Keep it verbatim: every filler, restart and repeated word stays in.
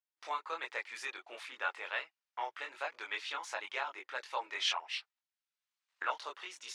.com est accusé de conflit d'intérêts, en pleine vague de méfiance à l'égard des plateformes d'échange. L'entreprise dispose